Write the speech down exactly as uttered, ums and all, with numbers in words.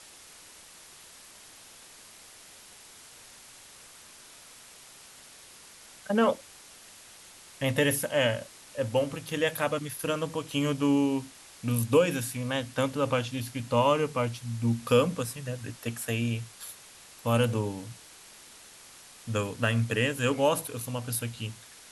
Ah, não. É interessante. É, é bom porque ele acaba misturando um pouquinho do, dos dois, assim, né? Tanto da parte do escritório, a parte do campo, assim, né? De ter que sair fora do, do, da empresa. Eu gosto, eu sou uma pessoa que